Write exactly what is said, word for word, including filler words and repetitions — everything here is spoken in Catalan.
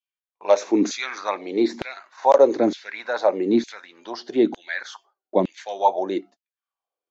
Les funcions del ministre foren transferides al Ministre d'Indústria i Comerç quan fou abolit.